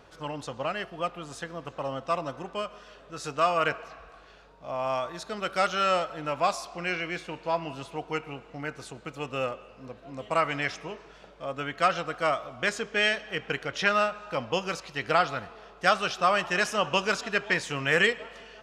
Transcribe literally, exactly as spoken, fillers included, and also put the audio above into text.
в Народното събрание, когато е засегната парламентарна група, да се дава ред. А, искам да кажа и на Вас, понеже Вие сте от това мнозинство, което в момента се опитва да, да направи нещо, а, да Ви кажа така. БСП е прикачена към българските граждани. Тя защитава интереса на българските пенсионери,